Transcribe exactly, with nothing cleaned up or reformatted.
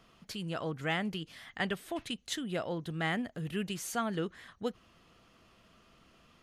eighteen-year-old Randy and a forty-two-year-old man, Rudy Salu, were